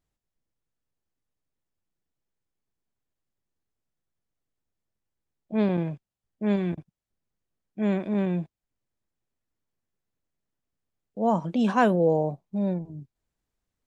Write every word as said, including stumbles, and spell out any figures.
嗯嗯嗯嗯，哇，厉害哦，嗯